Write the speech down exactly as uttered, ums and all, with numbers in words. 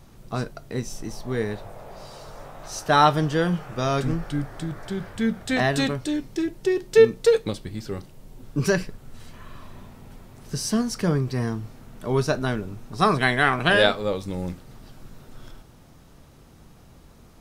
I, it's it's weird. Stavanger, Bergen, Edinburgh. Must be Heathrow. The sun's going down. Or was that Nolan? The sun's going down. Hey? Yeah, that was Nolan.